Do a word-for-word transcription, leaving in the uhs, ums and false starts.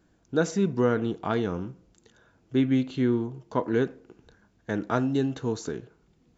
Nasi Briyani Ayam B B Q Cockle and Onion Thosai